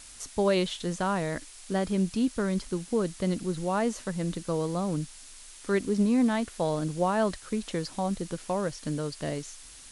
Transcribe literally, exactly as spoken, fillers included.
His boyish desire led him deeper into the wood than it was wise for him to go alone, for it was near nightfall and wild creatures haunted the forest in those days.